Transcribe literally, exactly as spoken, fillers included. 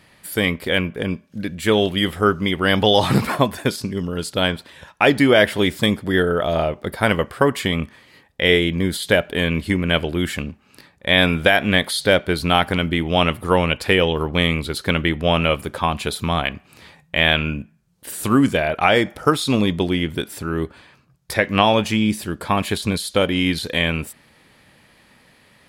think, and, and Jill, you've heard me ramble on about this numerous times, I do actually think we're uh, kind of approaching a new step in human evolution. And that next step is not going to be one of growing a tail or wings. It's going to be one of the conscious mind. And through that, I personally believe that through technology, through consciousness studies, and